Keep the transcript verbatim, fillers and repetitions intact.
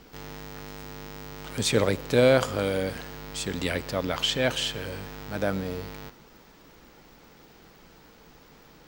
Monsieur le recteur, euh, monsieur le directeur de la recherche, euh, madame et